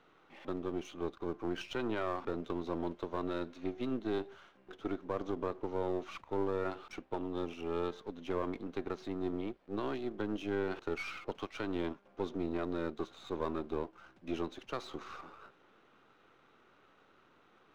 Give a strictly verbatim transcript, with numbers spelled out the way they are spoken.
Będą jeszcze dodatkowe pomieszczenia, będą zamontowane dwie windy, których bardzo brakowało w szkole. Przypomnę, że z oddziałami integracyjnymi. No i będzie też otoczenie pozmieniane, dostosowane do bieżących czasów.